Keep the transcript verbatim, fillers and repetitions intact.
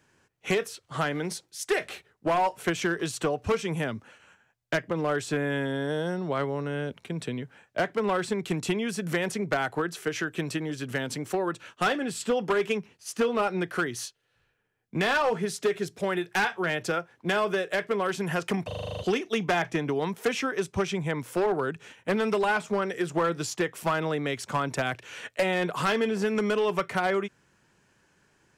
hits Hyman's stick while Fisher is still pushing him. Ekman-Larsson, why won't it continue? Ekman-Larsson continues advancing backwards. Fisher continues advancing forwards. Hyman is still breaking, still not in the crease. Now his stick is pointed at Raanta. Now that Ekman-Larsson has completely backed into him, Fisher is pushing him forward. And then the last one is where the stick finally makes contact. And Hyman is in the middle of a coyote.